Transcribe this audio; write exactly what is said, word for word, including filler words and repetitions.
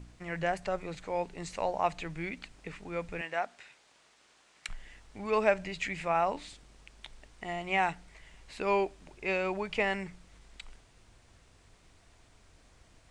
on your desktop. It's called install after boot. If we open it up, we will have these three files, and yeah, so uh, we can